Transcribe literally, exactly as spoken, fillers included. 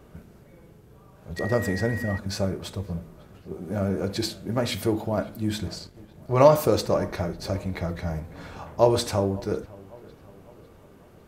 I don't think there's anything I can say that will stop them. You know, it just it makes you feel quite useless. When I first started co taking cocaine, I was told that